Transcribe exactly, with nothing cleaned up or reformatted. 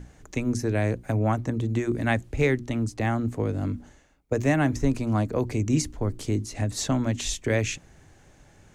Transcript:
things that I, I want them to do, and I've pared things down for them. But then I'm thinking like, okay, these poor kids have so much stress.